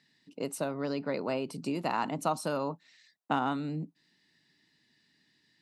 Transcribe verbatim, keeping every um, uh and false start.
it's a really great way to do that. It's also, um,